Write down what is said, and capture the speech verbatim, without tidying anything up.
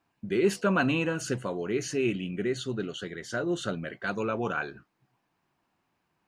De esta manera se favorece el ingreso de los egresados al mercado laboral.